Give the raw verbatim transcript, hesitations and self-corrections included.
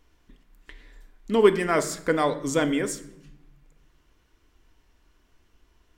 Новый для нас канал Замес.